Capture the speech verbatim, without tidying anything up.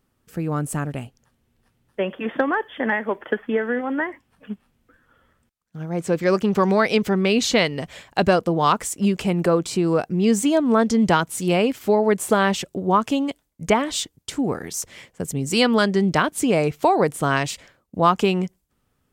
for you on Saturday. Thank you so much, and I hope to see everyone there. All right, so if you're looking for more information about the walks, you can go to museumlondon.ca forward slash walking dash tours. So that's museumlondon.ca forward slash walking